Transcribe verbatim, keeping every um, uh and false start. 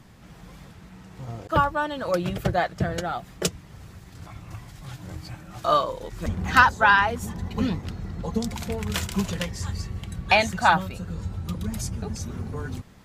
Right. Car running, or you forgot to turn it off? Oh, okay. Hot fries. Mm. And coffee.